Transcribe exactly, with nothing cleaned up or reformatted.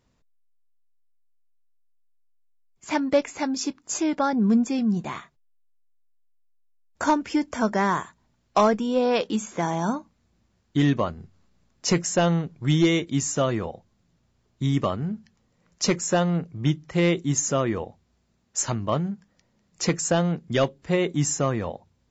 삼백삼십칠 번 문제입니다. 컴퓨터가 어디에 있어요? 일 번 책상 위에 있어요. 이 번 책상 밑에 있어요. 삼 번 책상 옆에 있어요.